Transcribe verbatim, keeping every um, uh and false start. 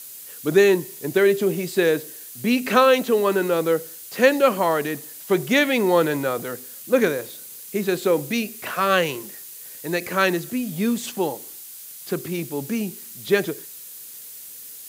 But then in thirty-two, he says, be kind to one another, tenderhearted, forgiving one another. Look at this. He says, so be kind. And that kindness, be useful to people. Be gentle.